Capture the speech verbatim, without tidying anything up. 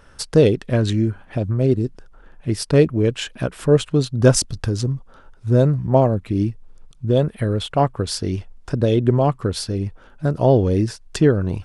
state as you have made it, a state which at first was despotism, then monarchy, then aristocracy, today democracy, and always tyranny.